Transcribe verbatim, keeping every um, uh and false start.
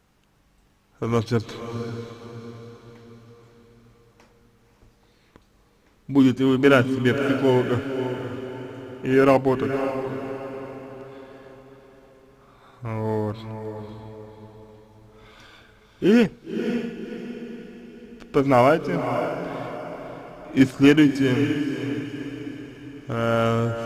Значит, будете выбирать себе психолога и работать. Вот. И познавайте, исследуйте, э,